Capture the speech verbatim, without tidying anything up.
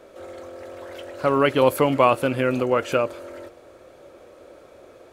have a regular foam bath in here in the workshop.